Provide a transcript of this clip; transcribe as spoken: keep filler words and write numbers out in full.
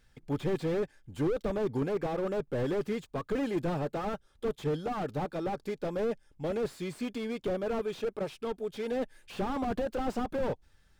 પૂછે છે, જો તમે ગુનેગારોને પહેલેથી જ પકડી લીધા હતા, તો છેલ્લા અડધા કલાકથી તમે મને C C T V camera વિશે પ્રશ્નો પૂછીને શા માટે ત્રાસ આપ્યો?